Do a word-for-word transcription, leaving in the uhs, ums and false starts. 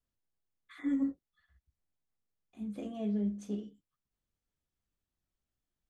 Em sẽ nghe lời chị.